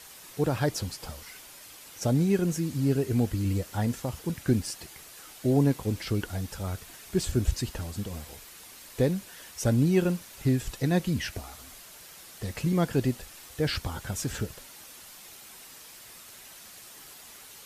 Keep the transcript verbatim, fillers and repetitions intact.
oder Heizungstausch. Sanieren Sie Ihre Immobilie einfach und günstig, ohne Grundschuldeintrag bis fünfzigtausend Euro. Denn Sanieren hilft Energiesparen. Der Klimakredit der Sparkasse Fürth.